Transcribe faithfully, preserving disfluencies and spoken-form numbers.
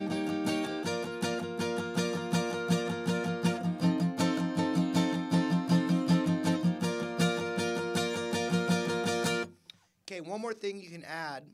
Okay, one more thing you can add